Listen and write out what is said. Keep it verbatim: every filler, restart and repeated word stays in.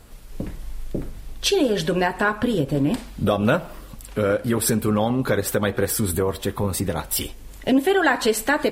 Cine ești dumneata, prietene? Doamnă, eu sunt un om care stă mai presus de orice considerații. În felul acesta te